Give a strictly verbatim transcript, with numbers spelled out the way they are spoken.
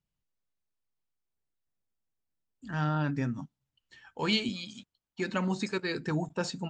Ah, entiendo. Oye, ¿y qué otra música te, te gusta así como